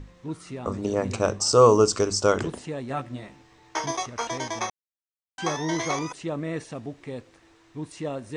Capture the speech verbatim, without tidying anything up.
of Nyan Cat. So let's get it started. Lucia jagnje, Lucia čeda, Lucia ruža, Lucia mesa, buket, Lucia